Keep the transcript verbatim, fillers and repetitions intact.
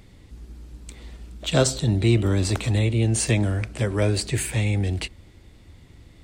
Justin Bieber is a Canadian singer that rose to fame in